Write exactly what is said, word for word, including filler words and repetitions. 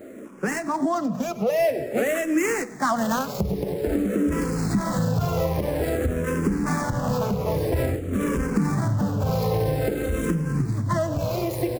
เพลงของคุณคือเพลงเพลงนี้เก่าเลยนะ